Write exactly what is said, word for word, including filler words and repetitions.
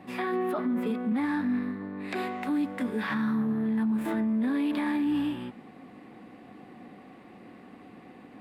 Khát vọng Việt Nam, tôi tự hào là một phần nơi đây.